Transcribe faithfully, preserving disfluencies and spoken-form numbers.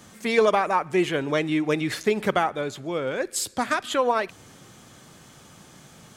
feel about that vision when you when you think about those words? Perhaps you're like,